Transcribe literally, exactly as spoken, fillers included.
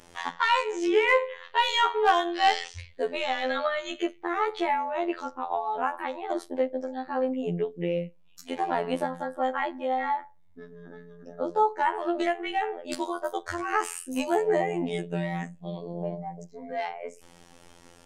Anjir, banyak banget. Tapi ya namanya kita cewek di kota orang, kayaknya harus bener-bener ngakalin hidup deh. Kita nggak bisa soslet aja. Lu tau kan, lu bilang nih kan ibu kota tuh keras, gimana gitu ya. Benar juga sih.